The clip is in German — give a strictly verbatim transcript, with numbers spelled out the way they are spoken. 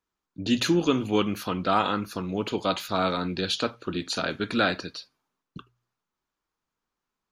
Die Touren wurden von da an von Motorradfahrern der Stadtpolizei begleitet.